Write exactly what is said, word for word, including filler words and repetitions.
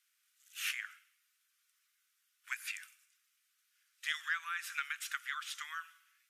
here with you. Do you realize in the midst of your storm,